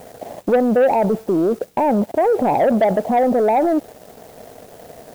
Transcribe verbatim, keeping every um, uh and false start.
when they are deceased and point out that the current allowance